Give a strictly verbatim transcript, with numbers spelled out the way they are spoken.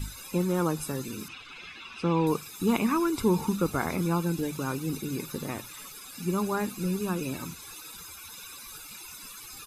and they're like thirty. So yeah, and I went to a hookah bar, and y'all gonna be like, wow, you're an idiot for that. You know what? Maybe I am.